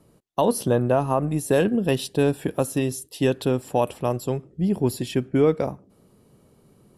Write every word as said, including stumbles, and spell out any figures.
Ausländer haben dieselben Rechte für assistierte Fortpflanzung wie russische Bürger.